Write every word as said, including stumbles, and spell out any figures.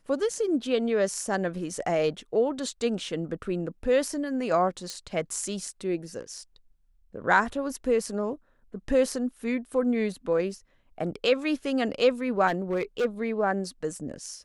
For this ingenuous son of his age, all distinction between the person and the artist had ceased to exist. The writer was personal, the person food for newsboys, and everything and everyone were everyone's business.